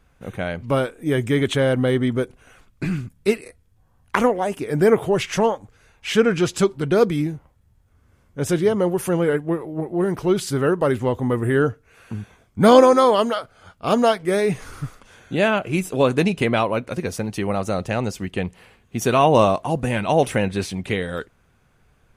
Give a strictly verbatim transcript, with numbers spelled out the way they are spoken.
Okay. But, yeah, Giga Chad maybe. But it, I don't like it. And then, of course, Trump should have just took the W and said, yeah, man, we're friendly. We're, we're, we're inclusive. Everybody's welcome over here. Mm-hmm. No, no, no, I'm not I'm not gay. Yeah, he's well, then he came out, I think I sent it to you when I was out of town this weekend. He said, I'll, uh, I'll ban all transition care.